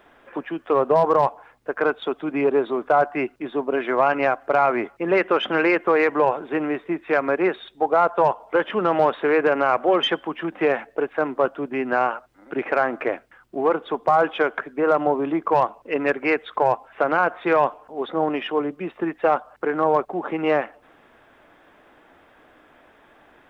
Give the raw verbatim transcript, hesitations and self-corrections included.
počutilo dobro, takrat so tudi rezultati izobraževanja pravi. In letošnje leto je bilo z investicijami res bogato. Računamo seveda na boljše počutje, predvsem pa tudi na prihranke. V vrtcu Palček delamo veliko energetsko sanacijo, v osnovni šoli Bistrica, prenova kuhinje.